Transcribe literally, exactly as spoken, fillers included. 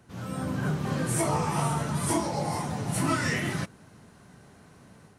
Five, four, three.